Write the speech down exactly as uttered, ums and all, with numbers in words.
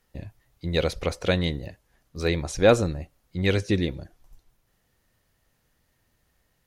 и нераспространения взаимосвязаны и неразделимы.